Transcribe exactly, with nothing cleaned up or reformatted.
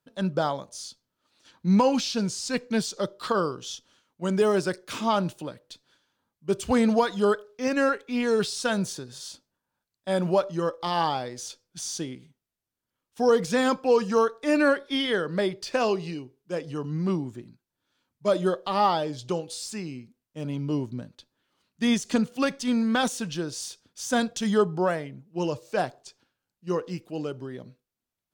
and balance. Motion sickness occurs when there is a conflict between what your inner ear senses and what your eyes see. For example, your inner ear may tell you that you're moving, but your eyes don't see any movement. These conflicting messages sent to your brain will affect your equilibrium.